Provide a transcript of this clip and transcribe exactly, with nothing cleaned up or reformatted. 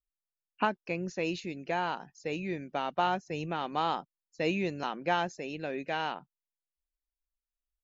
黑警死全家，死完爸爸死媽媽，死完男家死女家